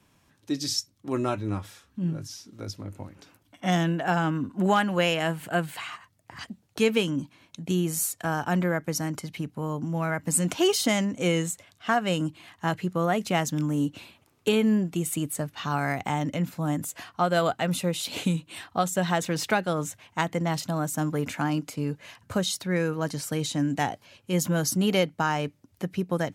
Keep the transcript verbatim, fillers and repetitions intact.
They just were not enough. Mm. That's that's my point. And um, one way of of giving these uh, underrepresented people more representation is having uh, people like Jasmine Lee in these seats of power and influence, although I'm sure she also has her struggles at the National Assembly trying to push through legislation that is most needed by the people that